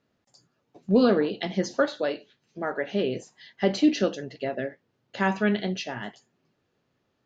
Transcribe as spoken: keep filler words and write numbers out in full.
Woolery and his first wife, Margaret Hayes, had two children together, Catherine and Chad.